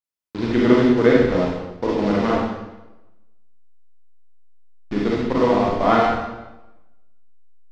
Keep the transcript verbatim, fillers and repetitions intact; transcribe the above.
Entonces yo creo que es por eso, ¿verdad? Por comer más. Yo creo que es por los afanes.